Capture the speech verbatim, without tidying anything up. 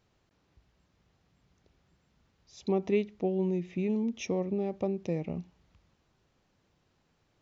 смотреть полный фильм черная пантера